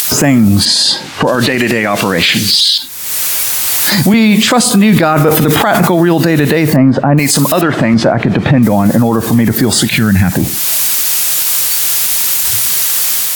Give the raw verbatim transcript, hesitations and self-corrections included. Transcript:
things for our day-to-day operations. We trust in you, God, but for the practical, real day-to-day things, I need some other things that I could depend on in order for me to feel secure and happy.